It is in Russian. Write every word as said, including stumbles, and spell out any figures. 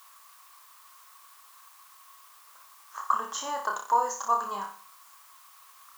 включи этот поезд в огне